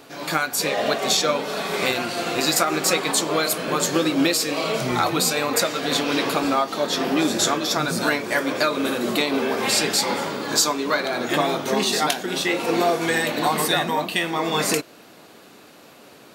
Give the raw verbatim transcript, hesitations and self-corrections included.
content with the show, and it's just time to take it to what's, what's really missing, I would say, on television when it comes to our culture and music. So I'm just trying to bring every element of the game to one oh six, so it's only right I had to call it. I appreciate the love, man. You know what I'm saying? On camera, I want to say